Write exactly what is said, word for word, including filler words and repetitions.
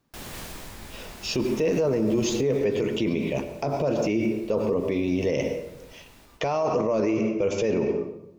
S'obté de la indústria petroquímica a partir del propi pilè. Cal rodi per fer-ho.